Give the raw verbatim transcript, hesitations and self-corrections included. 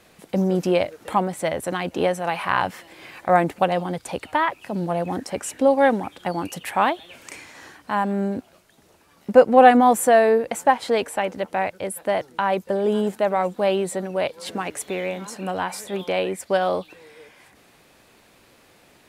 immediate promises and ideas that I have around what I want to take back and what I want to explore and what I want to try. Um, but what I'm also especially excited about is that I believe there are ways in which my experience from the last three days will